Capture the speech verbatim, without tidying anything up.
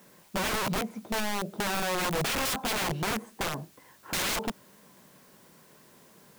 E ele disse que, que o dermatologista falou que